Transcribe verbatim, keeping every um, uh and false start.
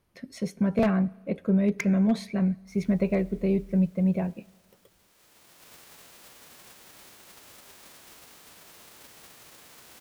sest ma tean, et kui me ütleme moslem, siis me tegelikult ei ütle mitte midagi.